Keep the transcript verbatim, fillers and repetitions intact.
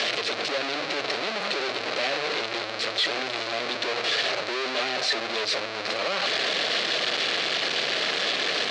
Efectivamente, tenemos que detectar eh, infracciones en el ámbito de la seguridad y salud del trabajo.